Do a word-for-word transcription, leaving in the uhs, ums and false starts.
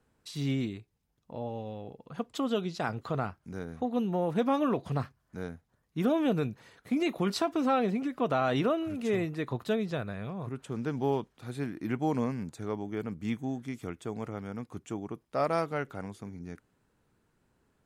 어, 협조적이지 않거나 네. 혹은 뭐 회방을 놓거나 네. 이러면은 굉장히 골치 아픈 상황이 생길 거다. 이런 그렇죠. 게 이제 걱정이잖아요. 그렇죠. 근데 뭐 사실 일본은 제가 보기에는 미국이 결정을 하면은 그쪽으로 따라갈 가능성이 굉장히